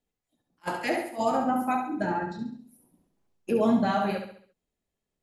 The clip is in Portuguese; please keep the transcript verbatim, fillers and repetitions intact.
Até fora da faculdade, eu andava, ia